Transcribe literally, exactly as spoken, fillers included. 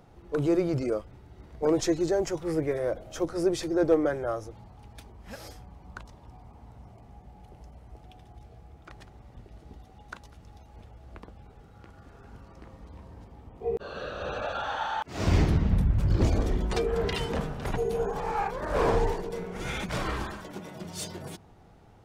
O geri gidiyor. Onu çekeceksin çok hızlı geriye. Çok hızlı bir şekilde dönmen lazım.